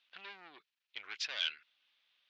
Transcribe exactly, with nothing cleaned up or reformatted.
Hello in return.